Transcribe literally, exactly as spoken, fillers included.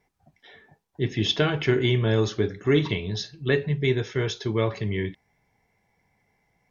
If you start your emails with greetings, let me be the first to welcome you.